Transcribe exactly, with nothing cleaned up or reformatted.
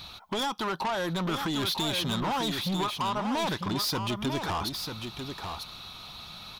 Without the required number for your station in life, you are automatically subject to the cost.